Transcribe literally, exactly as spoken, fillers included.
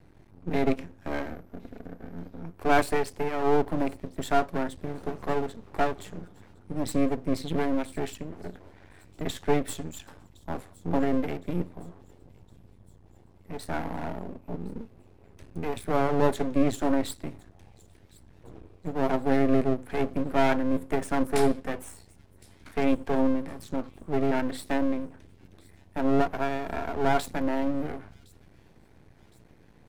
Vedic uh, classes, they are all connected to sattva and spiritual culture. You can see that this is very much descriptions of modern day people. There's, uh, um, there's uh, lots of dishonesty. People have very little faith in God, and if there's some faith, that's faith only, that's not really understanding. And uh, lust and anger.